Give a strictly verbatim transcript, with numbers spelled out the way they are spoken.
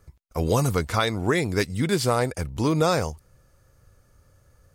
A one-of-a-kind ring that you design at Blue Nile.